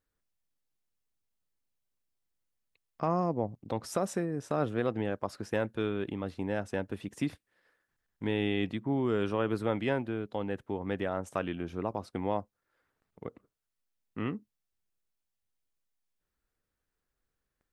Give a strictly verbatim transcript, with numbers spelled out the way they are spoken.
Ah bon, donc ça, c'est ça, je vais l'admirer parce que c'est un peu imaginaire, c'est un peu fictif. Mais du coup, euh, j'aurais besoin bien de ton aide pour m'aider à installer le jeu là parce que moi, ouais. Hmm.